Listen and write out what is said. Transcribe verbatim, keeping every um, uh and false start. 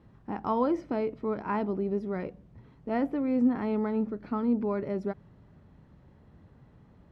I always fight for what I believe is right. That is the reason I am running for county board as